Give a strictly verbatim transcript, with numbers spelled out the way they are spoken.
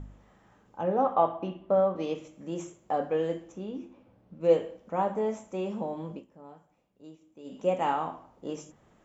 a lot of people with disability will rather stay home because if they get out it's